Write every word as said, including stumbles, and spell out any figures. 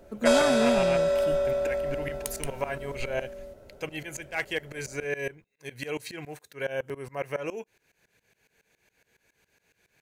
W takim drugim podsumowaniu, że to mniej więcej tak jakby z wielu filmów, które były w Marvelu,